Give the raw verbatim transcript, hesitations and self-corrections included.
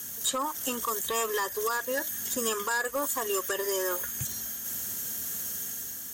Cho en contra de Black Warrior, sin embargo, salió perdedor.